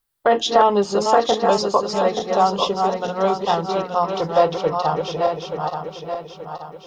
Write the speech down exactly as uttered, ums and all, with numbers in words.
Frenchtown is the second most populated township in Monroe County after Bedford Township.